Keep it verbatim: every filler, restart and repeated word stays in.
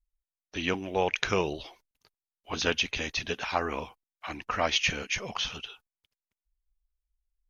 The young Lord Cole was educated at Harrow and Christ Church, Oxford.